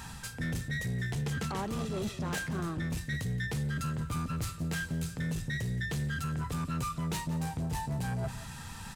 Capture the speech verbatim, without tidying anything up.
audiobase dot com.